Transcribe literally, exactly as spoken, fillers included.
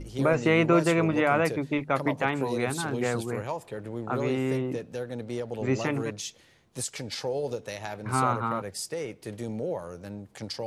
Here in बस the यही दो U S, जगह we're मुझे याद है looking to क्योंकि come काफ़ी up with टाइम हो गया creative ना गए solutions हुए। for healthcare. Do we really think अभी that they're going to be able to recent में leverage this control that they have in this हाँ हाँ autocratic state to do more than control